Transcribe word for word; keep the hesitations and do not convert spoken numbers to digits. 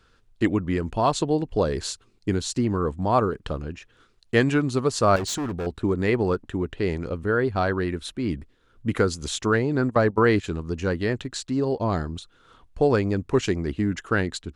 It would be impossible to place, in a steamer of moderate tonnage, engines of a size suitable to enable it to attain a very high rate of speed, because the strain and vibration of the gigantic steel arms, pulling and pushing the huge cranks to